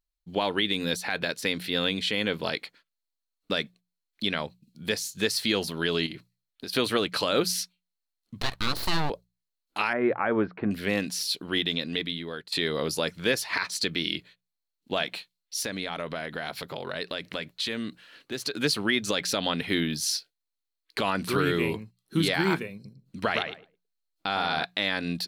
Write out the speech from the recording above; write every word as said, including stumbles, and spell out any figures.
while reading this, had that same feeling, Shane, of like, like, you know, this this feels really this feels really close. But also, I I was convinced reading it, and maybe you are too. I was like, this has to be like semi-autobiographical, right? Like like Jim, this this reads like someone who's gone through, grieving. who's yeah, grieving, right? right. Uh, and